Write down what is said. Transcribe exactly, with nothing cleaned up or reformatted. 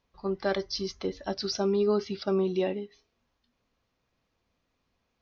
contar chistes a sus amigos y familiares.